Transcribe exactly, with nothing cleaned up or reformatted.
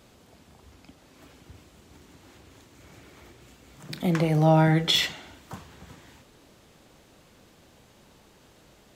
and a large